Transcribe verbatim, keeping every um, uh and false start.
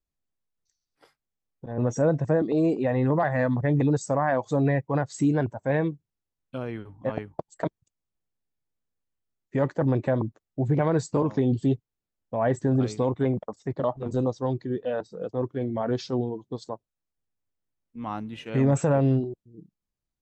يعني المسألة انت فاهم ايه، يعني نوبع هي مكان جنون الصراحة، وخصوصا ان هي تكونها في سينا، انت فاهم. ايوه ايوه. في كامب، في اكتر من كامب، وفي كمان اه. سنوركلينج فيه. لو عايز تنزل ايوه. سنوركلينج، افتكر احنا نزلنا سنوركلينج مع ريش وقصنا. ما عنديش اي في مشكله. مثلا